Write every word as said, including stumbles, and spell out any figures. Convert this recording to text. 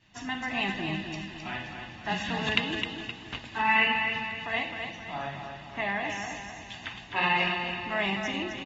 Councilmember Anthony. Aye. Pestaludi. Aye. Fritz. Aye. Harris. Aye. Moranti.